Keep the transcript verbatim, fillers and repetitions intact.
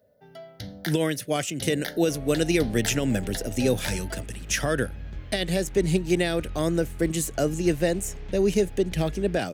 Lawrence Washington was one of the original members of the Ohio Company Charter and has been hanging out on the fringes of the events that we have been talking about